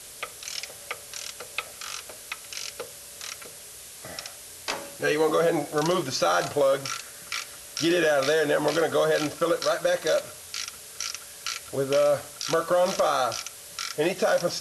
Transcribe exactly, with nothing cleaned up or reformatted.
Now you want to go ahead and remove the side plug, get it out of there, and then we're going to go ahead and fill it right back up with uh, Mercron five. Any type of